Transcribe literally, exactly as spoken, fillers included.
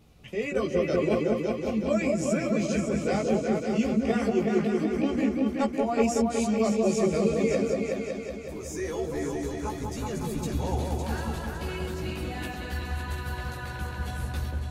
Reina o jogador com dois anos de contrato e um cargo no clube após sua aposentadoria. Você ouviu Rapidinhas do Futebol.